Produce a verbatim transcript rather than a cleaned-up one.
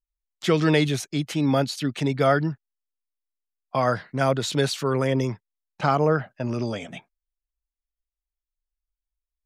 children ages eighteen months through kindergarten are now dismissed for landing toddler and little landing.